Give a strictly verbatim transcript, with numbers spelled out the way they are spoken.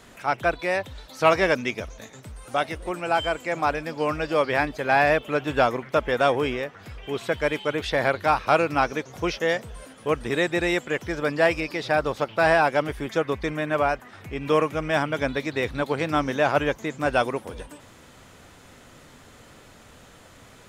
खा करके सड़कें गंदी करते हैं। बाकी कुल मिलाकर के मालिनी गोल्ड ने जो अभियान चलाया है प्लस जो जागरूकता पैदा हुई है उससे करीब करीब शहर का हर नागरिक खुश है और धीरे धीरे ये प्रैक्टिस बन जाएगी कि शायद हो सकता है आगामी फ्यूचर दो तीन महीने बाद इंदौर में हमें गंदगी देखने को ही ना मिले, हर व्यक्ति इतना जागरूक हो जाए।